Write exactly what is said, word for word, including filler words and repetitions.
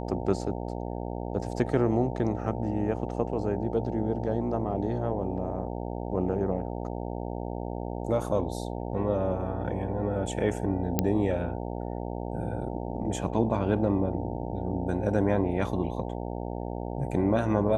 تتبسط. فتفتكر ممكن حد ياخد خطوة زي دي بدري ويرجع يندم عليها ولا ولا ايه رأيك؟ لا خالص. انا يعني انا شايف ان الدنيا آه، مش هتوضح غير لما البني ادم يعني ياخد الخطوة. لكن مهما بقى